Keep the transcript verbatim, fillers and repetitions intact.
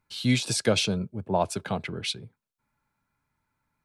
Huge discussion with lots of controversy.